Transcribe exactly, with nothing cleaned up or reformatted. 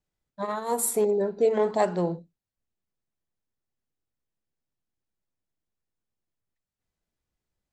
Ah, sim, não tem montador.